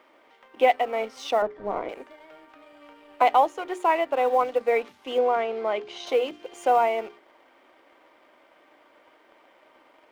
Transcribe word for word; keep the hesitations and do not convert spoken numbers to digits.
get a nice sharp line. I also decided that I wanted a very feline-like shape, so I am